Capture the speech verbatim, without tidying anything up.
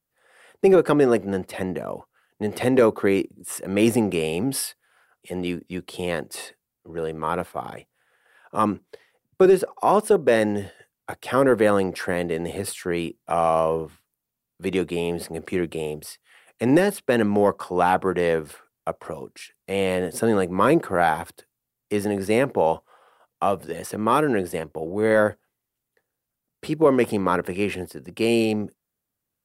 Think of a company like Nintendo. Nintendo creates amazing games, and you you can't really modify. Um, but there's also been a countervailing trend in the history of video games and computer games, and that's been a more collaborative approach. And something like Minecraft is an example of this, a modern example where people are making modifications to the game.